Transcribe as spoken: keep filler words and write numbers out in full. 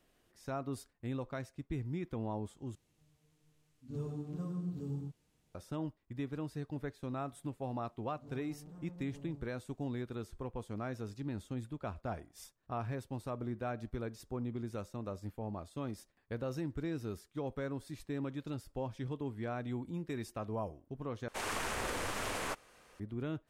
fixados em locais que permitam aos usuários e deverão ser confeccionados no formato A três e texto impresso com letras proporcionais às dimensões do cartaz. A responsabilidade pela disponibilização das informações é das empresas que operam o sistema de transporte rodoviário interestadual. O projeto Duran